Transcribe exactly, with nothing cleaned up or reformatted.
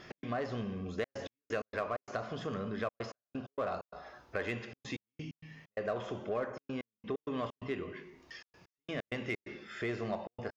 mais uns dez dias ela já vai estar funcionando, já vai estar incorporada, para a gente conseguir é, dar o suporte em todo o nosso interior. Sim, a gente fez uma ponte